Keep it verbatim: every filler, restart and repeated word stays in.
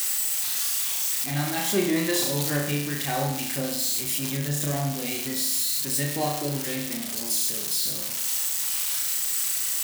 And I'm actually doing this over a paper towel because if you do this the wrong way, this the Ziploc will rip and it will spill, so